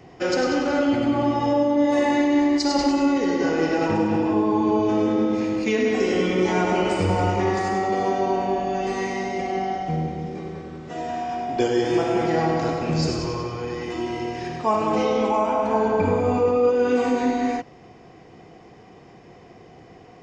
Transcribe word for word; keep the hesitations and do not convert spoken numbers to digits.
Chẳng đơn nói trong lời lời đầu hôn khiến tình nhạt phai phôi. Đời mất nhau thật rồi, con tim hóa